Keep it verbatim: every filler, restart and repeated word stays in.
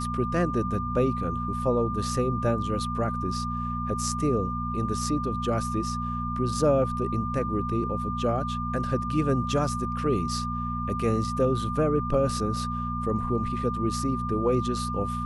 pretended that Bacon, who followed the same dangerous practice, had still, in the seat of justice, preserved the integrity of a judge and had given just decrees against those very persons from whom he had received the wages of